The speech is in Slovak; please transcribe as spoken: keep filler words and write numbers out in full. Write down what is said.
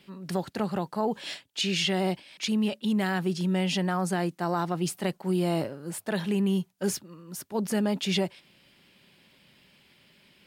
dvoch, troch rokov. Čiže čím je iná, vidíme, že naozaj tá láva vystrekuje z trhliny, z, z podzeme, čiže